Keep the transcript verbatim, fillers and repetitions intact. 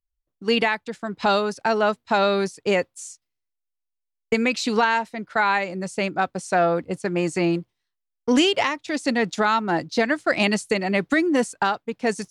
lead actor from Pose. I love Pose. It's it makes you laugh and cry in the same episode. It's amazing. Lead actress in a drama, Jennifer Aniston. And I bring this up because it's